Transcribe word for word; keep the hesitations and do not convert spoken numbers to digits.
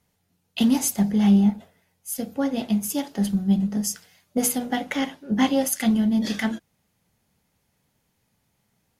En esta playa se puede en ciertos momentos desembarcar varios cañones de campaña.